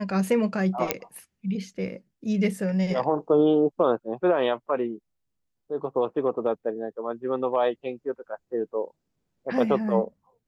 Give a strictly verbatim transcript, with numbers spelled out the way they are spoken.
なんか汗もかいて、あ、すっきりして、いいですよいや、ね。本当にそうですね。普段やっぱり、それこそお仕事だったり、なんかまあ自分の場合研究とかしてると、やっぱはいはい。ちょっと